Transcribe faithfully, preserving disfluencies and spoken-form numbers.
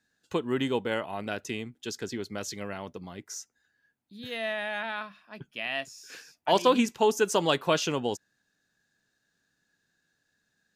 put Rudy Gobert on that team just because he was messing around with the mics. Yeah, I guess. I also, mean, he's posted some like questionable